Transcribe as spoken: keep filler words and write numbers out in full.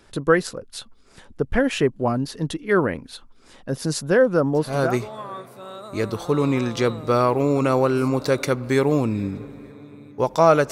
to bracelets, the pear-shaped ones into earrings. And since they're the most هذه يدخلني الجبارون والمتكبرون وقالت